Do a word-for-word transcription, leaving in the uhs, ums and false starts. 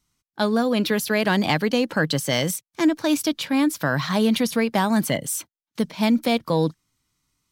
a low interest rate on everyday purchases, and a place to transfer high interest rate balances. The PenFed Gold